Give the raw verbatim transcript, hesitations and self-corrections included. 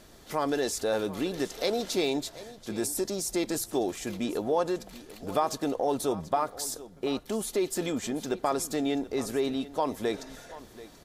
Prime Minister have agreed that any change to the city status quo should be avoided. The Vatican also backs a two-state solution to the Palestinian-Israeli conflict.